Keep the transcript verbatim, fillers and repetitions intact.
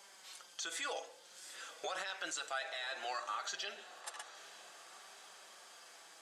to fuel. What happens if I add more oxygen?